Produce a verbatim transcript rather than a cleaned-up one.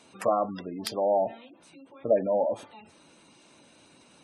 problem to these at all that I know of.